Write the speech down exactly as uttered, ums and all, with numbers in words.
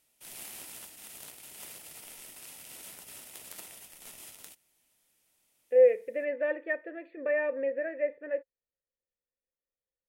Evet, bir de mezarlık yaptırmak için bayağı mezarı resmen